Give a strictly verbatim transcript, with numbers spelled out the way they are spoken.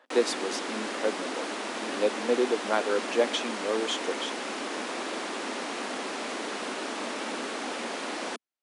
This was impregnable, and admitted of neither objection nor restriction.